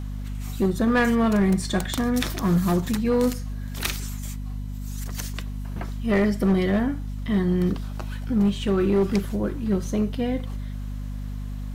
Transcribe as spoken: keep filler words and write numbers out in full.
user manual or instructions on how to use. Here is the mirror, and let me show you before using it.